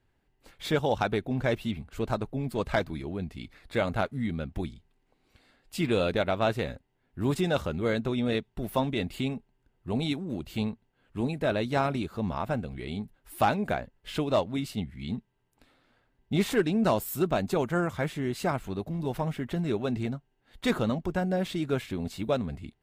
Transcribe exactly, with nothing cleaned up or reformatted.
事后还被公开批评，说他的工作态度有问题，这让他郁闷不已。记者调查发现，如今的很多人都因为不方便听、容易误听、容易带来压力和麻烦等原因，反感收到微信语音。你是领导死板较真儿，还是下属的工作方式真的有问题呢？这可能不单单是一个使用习惯的问题，